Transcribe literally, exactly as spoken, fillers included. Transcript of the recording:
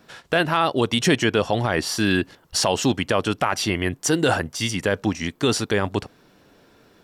但是他我的确觉得鸿海是少数比较就是大企业里面真的很积极在布局各式各样不同。